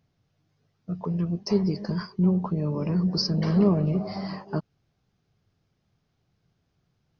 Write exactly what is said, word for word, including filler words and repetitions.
akunda gutegeka no kuyobora gusa na none akaba